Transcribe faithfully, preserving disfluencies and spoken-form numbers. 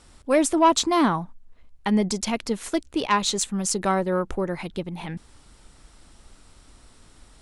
"Where's the watch now?" And the detective flicked the ashes from a cigar the reporter had given him.